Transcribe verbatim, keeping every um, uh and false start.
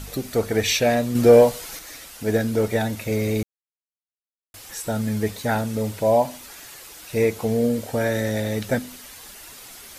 tutto crescendo, vedendo che anche stanno invecchiando un po', che comunque il tempo